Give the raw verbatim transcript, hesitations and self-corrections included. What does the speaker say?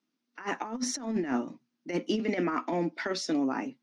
I also know that even in my own personal life,